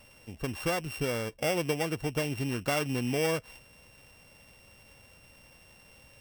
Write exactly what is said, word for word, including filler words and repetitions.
some shrubs, uh, all of the wonderful things in your garden and more.